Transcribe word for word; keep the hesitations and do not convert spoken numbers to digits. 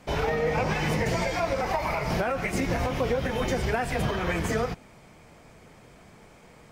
Eh, al menos que esté dentro de la cámara. Claro que sí, Cajón Coyote, muchas gracias por la mención.